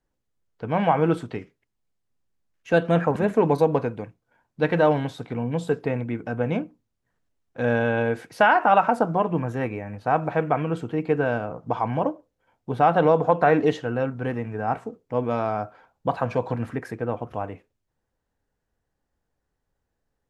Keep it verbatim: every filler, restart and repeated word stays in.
تمام، واعمله سوتيه، شويه ملح وفلفل وبظبط الدنيا. ده كده اول نص كيلو. النص التاني بيبقى بانيه. آه في- ساعات على حسب برضو مزاجي، يعني ساعات بحب اعمله سوتيه كده بحمره، وساعات اللي هو بحط عليه القشره اللي هو البريدنج ده، عارفه اللي هو بقى، بطحن شويه كورن فليكس كده واحطه عليه.